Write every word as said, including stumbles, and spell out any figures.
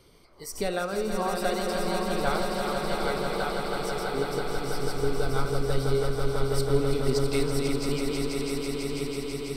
इसके अलावा भी बहुत सारी चीज़ें कि स्कूल का नाम बताइए, स्कूल की डिस्टेंस